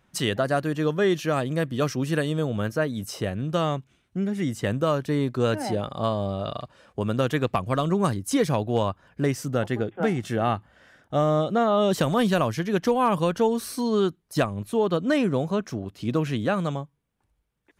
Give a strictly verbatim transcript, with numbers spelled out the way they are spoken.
且大家对这个位置啊应该比较熟悉了，因为我们在以前的应该是以前的这个讲呃我们的这个板块当中啊也介绍过类似的这个位置啊。呃那想问一下老师，这个周二和周四讲座的内容和主题都是一样的吗？